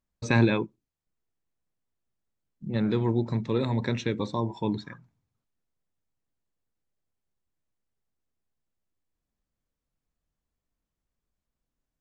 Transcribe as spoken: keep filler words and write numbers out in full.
سهل قوي. يعني ليفربول كان طريقها ما كانش هيبقى صعب خالص يعني.